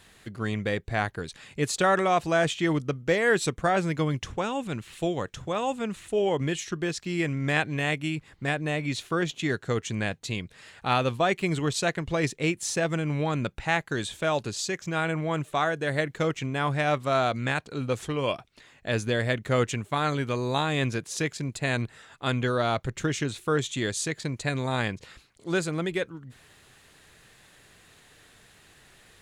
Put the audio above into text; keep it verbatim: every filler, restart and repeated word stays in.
the Green Bay Packers. It started off last year with the Bears surprisingly going twelve and four. twelve and four, Mitch Trubisky and Matt Nagy. Matt Nagy's first year coaching that team. Uh, the Vikings were second place, eight seven and one. The Packers fell to six nine and one, fired their head coach, and now have uh, Matt LaFleur as their head coach. And finally, the Lions at six and ten under uh, Patricia's first year, six and ten Lions. Listen, let me get